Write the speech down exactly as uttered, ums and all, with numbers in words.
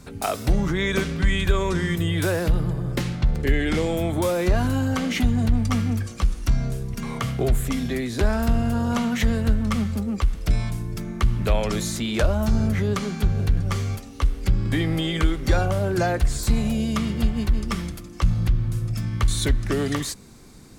à bouger depuis dans l'univers. Et l'on voyage au fil des âges, dans le sillage des mille galaxies. Ce que nous